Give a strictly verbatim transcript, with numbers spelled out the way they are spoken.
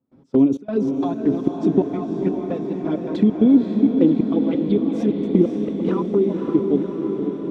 So when it says uh, your food supply is have two, and you can help you calculate your